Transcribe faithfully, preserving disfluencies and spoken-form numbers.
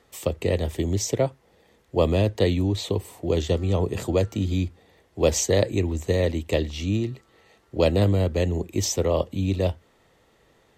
فكان في مصر، ومات يوسف وجميع إخوته وسائر ذلك الجيل، ونمى بنو إسرائيل